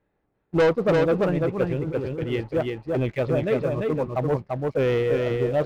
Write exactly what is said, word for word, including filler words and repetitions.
Lo otro también es para generar una experiencia, en el caso de Nexa, nosotros montamos, montamos eh, unas